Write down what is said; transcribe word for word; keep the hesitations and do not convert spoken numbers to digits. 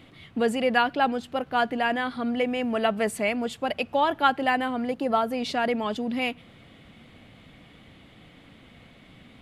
वज़ीर दाखिला मुझ पर कातिलाना हमले में मुलव्वस है। मुझ पर एक और कातिलाना हमले के वाज़ेह इशारे मौजूद हैं।